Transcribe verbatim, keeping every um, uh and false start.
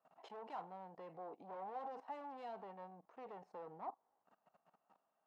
기억이 안 나는데 뭐 영어를 사용해야 되는 프리랜서였나?